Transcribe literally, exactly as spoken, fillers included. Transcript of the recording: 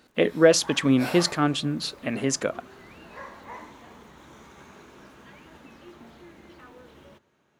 It rests between his conscience and his God.